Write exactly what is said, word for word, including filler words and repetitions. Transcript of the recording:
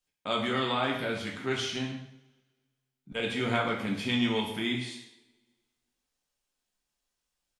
of your life as a Christian that you have a continual feast?